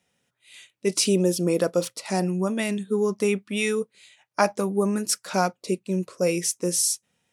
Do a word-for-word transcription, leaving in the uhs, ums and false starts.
The team is made up of ten women who will debut at the Women's Cup taking place this